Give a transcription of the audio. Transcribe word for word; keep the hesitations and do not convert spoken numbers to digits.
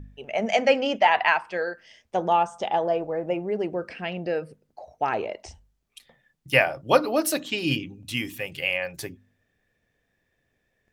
And and they need that after the loss to L A, where they really were kind of quiet. Yeah. What what's the key, do you think, Anne, to